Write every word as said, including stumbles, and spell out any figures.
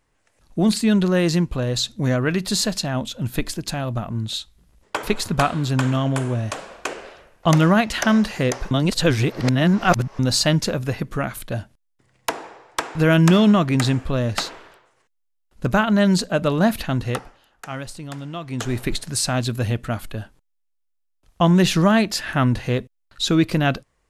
Once the underlay is in place, we are ready to set out and fix the tile battens. Fix the battens in the normal way. On the right hand hip, on the centre of the hip rafter. There are no noggins in place. The batten ends at the left hand hip are resting on the noggins we fixed to the sides of the hip rafter. On this right hand hip, so we can add